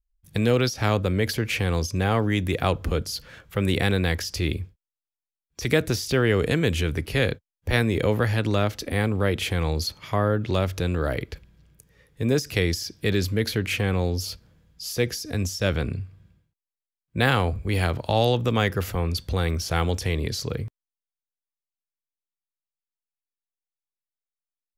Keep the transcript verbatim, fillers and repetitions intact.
And notice how the mixer channels now read the outputs from the N N X T. To get the stereo image of the kit, pan the overhead left and right channels hard left and right. In this case, it is mixer channels six and seven. Now we have all of the microphones playing simultaneously.